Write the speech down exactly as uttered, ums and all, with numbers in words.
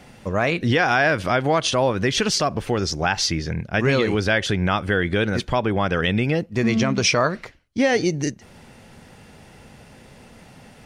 Right? Yeah, I have. I've watched all of it. They should have stopped before this last season. I really? think it was actually not very good, and that's probably why they're ending it. Did they mm. jump the shark? Yeah. It, it,